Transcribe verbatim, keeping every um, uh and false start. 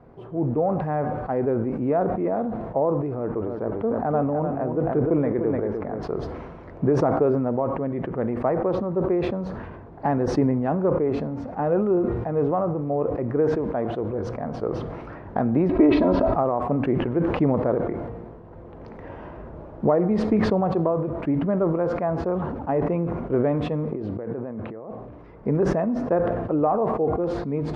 who don't have either the E R P R or the H E R two receptor and are known as the triple negative breast cancers. This occurs in about twenty to twenty-five percent of the patients and is seen in younger patients and is one of the more aggressive types of breast cancers. And these patients are often treated with chemotherapy. While we speak so much about the treatment of breast cancer, I think prevention is better than cure, in the sense that a lot of focus needs